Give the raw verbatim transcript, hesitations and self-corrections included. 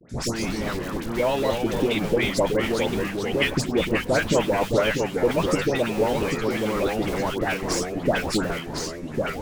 We all love the game, please, please, please, we get to be professional ball players. There must be someone wrong with what you want to watch that.